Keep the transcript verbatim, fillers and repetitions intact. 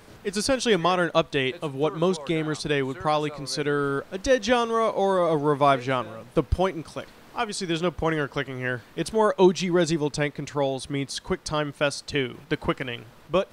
It's essentially a modern update of what most gamers today would probably consider a dead genre or a revived genre, the point and click. Obviously there's no pointing or clicking here. It's more O G Resident Evil tank controls meets Quick Time Fest two, the quickening. But